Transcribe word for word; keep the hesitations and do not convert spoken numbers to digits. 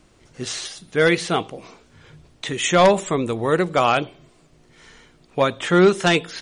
It's very simple. To show from the Word of God what true thanks,